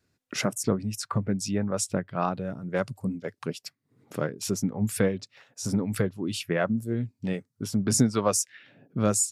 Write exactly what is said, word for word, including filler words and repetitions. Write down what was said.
schafft es, glaube ich, nicht zu kompensieren, was da gerade an Werbekunden wegbricht. Weil ist das ein Umfeld, ist das ein Umfeld, wo ich werben will? Nee, das ist ein bisschen sowas, was